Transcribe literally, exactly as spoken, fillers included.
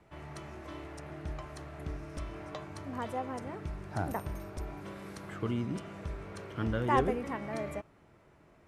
ভাজা ভাজা হ্যাঁ দাও ছড়িয়ে দিই ঠান্ডা হয়ে যাবে তাড়াতাড়ি ঠান্ডা হয়ে যাবে